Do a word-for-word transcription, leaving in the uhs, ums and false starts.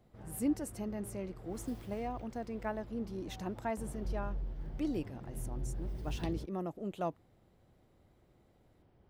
Sind es tendenziell die großen Player unter den Galerien? Die Standpreise sind ja billiger als sonst, ne? Wahrscheinlich immer noch unglaublich.